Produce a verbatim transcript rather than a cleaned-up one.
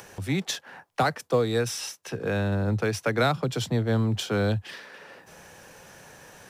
Tak, to jest, to jest ta gra, chociaż nie wiem, czy